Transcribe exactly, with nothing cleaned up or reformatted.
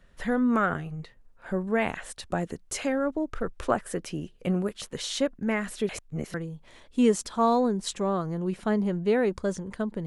her mind harassed by the terrible perplexity in which the shipmaster is. He is tall and strong, and we find him very pleasant company.